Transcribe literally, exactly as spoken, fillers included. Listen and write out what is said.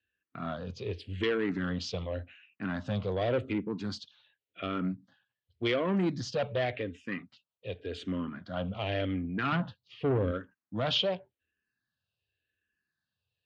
Uh, it's it's very, very similar. And I think a lot of people just, um, we all need to step back and think at this moment. I'm, I am not for Russia